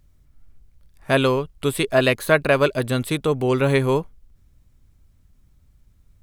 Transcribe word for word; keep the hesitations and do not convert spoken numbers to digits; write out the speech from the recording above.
Hello ਤੁਸੀਂ Alexa travel agency ਤੋਂ ਬੋਲ ਰਹੇ ਹੋ?